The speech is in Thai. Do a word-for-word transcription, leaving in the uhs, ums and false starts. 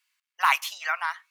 หลายทีแล้วนะ